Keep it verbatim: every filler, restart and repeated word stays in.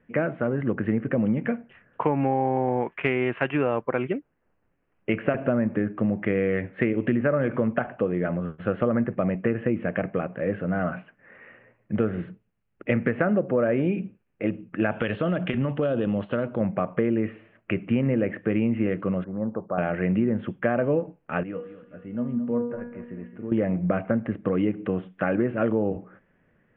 ¿Sabes lo que significa muñeca? ¿Como que es ayudado por alguien? Exactamente, es como que, sí, utilizaron el contacto, digamos, o sea, solamente para meterse y sacar plata, eso nada más. Entonces, empezando por ahí, el, la persona que no pueda demostrar con papeles que tiene la experiencia y el conocimiento para rendir en su cargo, adiós. Así no me importa que se destruyan bastantes proyectos, tal vez algo